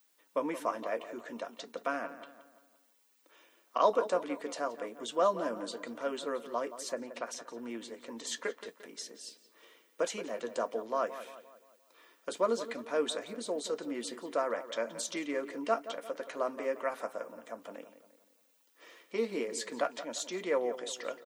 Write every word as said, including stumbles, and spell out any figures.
when we find out who conducted the band. Albert W. Catalby was well known as a composer of light semi-classical music and descriptive pieces, but he led a double life. As well as a composer, he was also the musical director and studio conductor for the Columbia Graphophone Company. Here he is conducting a studio orchestra